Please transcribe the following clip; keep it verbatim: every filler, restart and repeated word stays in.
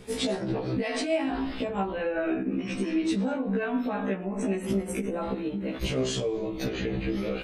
De aceea, Kemal Mihtijevici, vă rugăm foarte mult să ne spuneți câteva cuvinte. Și o să vă mulțumesc.